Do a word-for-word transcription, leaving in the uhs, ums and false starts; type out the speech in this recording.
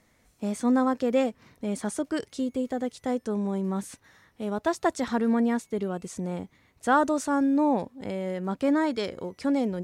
えー、そんなわけで、えー、早速聴いていただきたいと思います。えー、私たちハルモニアステルはですね、ザードさんの、えー、負けないでを去年の